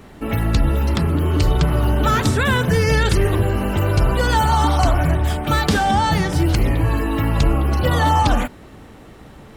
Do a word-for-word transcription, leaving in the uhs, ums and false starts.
My strength is you, you Lord. My joy is you, you Lord.